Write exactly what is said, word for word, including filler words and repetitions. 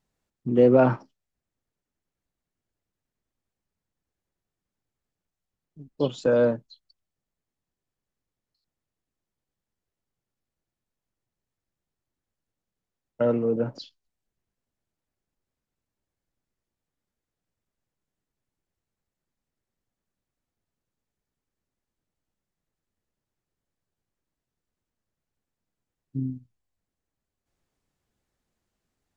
ليه بقى؟ فرصة. حلو ده. مم.